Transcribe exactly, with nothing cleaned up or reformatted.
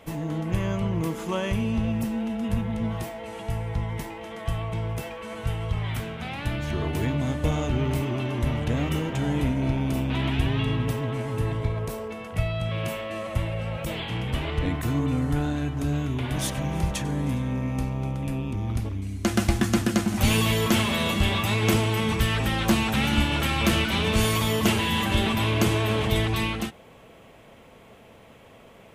In the flame, throw away my bottle down the drain. Ain't gonna ride that whiskey train.